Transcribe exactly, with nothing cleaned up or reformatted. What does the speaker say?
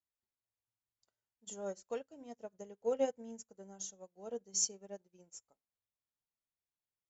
джой сколько метров далеко ли от минска до нашего города северодвинска